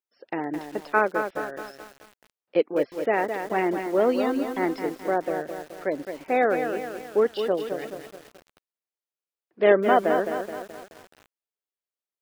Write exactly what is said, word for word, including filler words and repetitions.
and photographers. It was set when William and his brother, Prince Harry, were children. Their mother,